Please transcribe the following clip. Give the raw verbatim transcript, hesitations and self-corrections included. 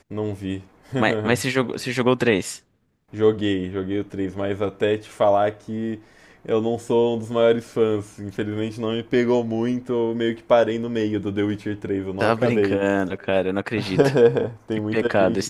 Não vi. Mas, mas você jogou, você jogou o três? Joguei, joguei o três, mas até te falar que eu não sou um dos maiores fãs. Infelizmente não me pegou muito, eu meio que parei no meio do The Witcher três, eu não Tá acabei. brincando, cara, eu não acredito. Tem Que muita pecado. gente.